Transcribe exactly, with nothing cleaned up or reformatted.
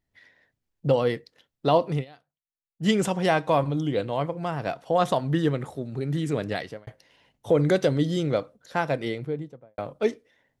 โดยแล้วทีเนี้ยยิ่งทรัพยากรมันเหลือน้อยมากๆอ่ะเพราะว่าซอมบี้มันคุมพื้นที่ส่วนใหญ่ใช่ไหมคนก็จะไม่ยิ่งแบบฆ่ากันเองเพื่อที่จะไปเอาเอ้ย